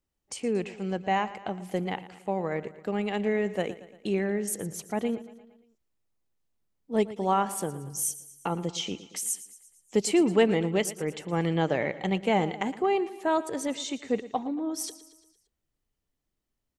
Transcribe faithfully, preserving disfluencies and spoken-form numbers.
Tude from the back of the neck forward, going under the ears and spreading like blossoms on the cheeks. The two women whispered to one another, and again Egwene felt as if she could almost